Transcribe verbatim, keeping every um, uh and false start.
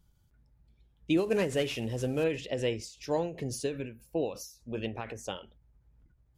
The organisation has emerged as a strong conservative force within Pakistan.